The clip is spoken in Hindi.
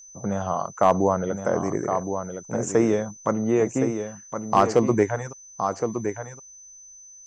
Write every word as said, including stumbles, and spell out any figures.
अपने हाँ काबू आने अपने लगता है हाँ धीरे धीरे। काबू आने लगता नहीं है धीरे सही धीरे। है, पर ये है नहीं कि सही है, पर ये है आजकल तो कि देखा नहीं है तो आजकल तो देखा नहीं है तो